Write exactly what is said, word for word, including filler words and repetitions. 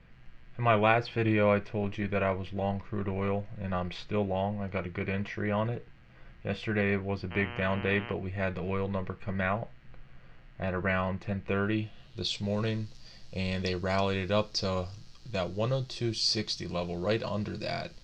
In my last video I told you that I was long crude oil, and I'm still long. I got a good entry on it. Yesterday it was a big down day, but we had the oil number come out at around ten thirty this morning, and they rallied it up to that one oh two sixty level, right under that.